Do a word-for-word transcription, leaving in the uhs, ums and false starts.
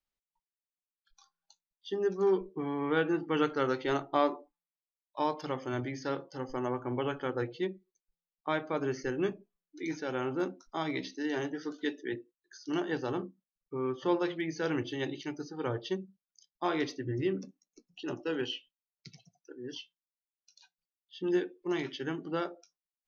Şimdi bu e, verdiğiniz bacaklardaki yani A, A taraflarına, bilgisayar taraflarına bakan bacaklardaki I P adreslerini bilgisayarlarınızın A geçtiği yani Default Gateway kısmına yazalım. E, soldaki bilgisayarım için yani iki nokta sıfır A için A geçtiği bilgim iki nokta bir. Şimdi buna geçelim. Bu da